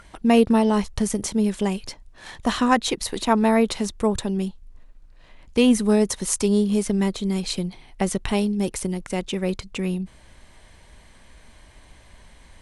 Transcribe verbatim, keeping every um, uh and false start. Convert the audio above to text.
made my life pleasant to me of late, the hardships which our marriage has brought on me. These words were stinging his imagination, as a pain makes an exaggerated dream.